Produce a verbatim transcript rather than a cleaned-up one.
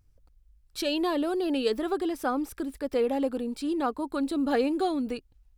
చైనాలో నేను ఎదురవగల సాంస్కృతిక తేడాల గురించి నాకు కొంచెం భయంగా ఉంది.